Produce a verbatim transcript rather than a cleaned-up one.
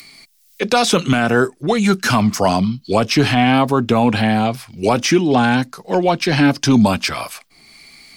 It doesn't matter where you come from, what you have or don't have, what you lack or what you have too much of.